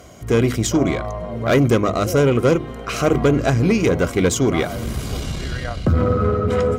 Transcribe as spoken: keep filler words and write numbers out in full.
تاريخ سوريا عندما أثار الغرب حربا أهلية داخل سوريا.